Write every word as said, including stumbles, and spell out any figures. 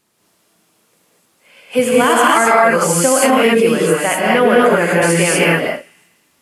His last article was so ambiguous that no one could understand it.